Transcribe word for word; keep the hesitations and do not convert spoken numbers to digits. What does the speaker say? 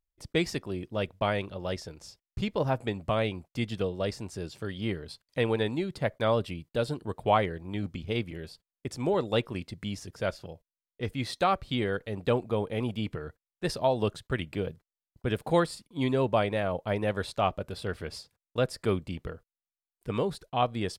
It's basically like buying a license. People have been buying digital licenses for years, and when a new technology doesn't require new behaviors, it's more likely to be successful. If you stop here and don't go any deeper, this all looks pretty good. But of course, you know by now I never stop at the surface. Let's go deeper. The most obvious